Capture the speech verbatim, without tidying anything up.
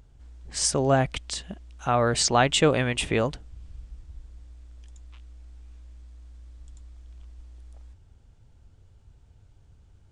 select our slideshow image field.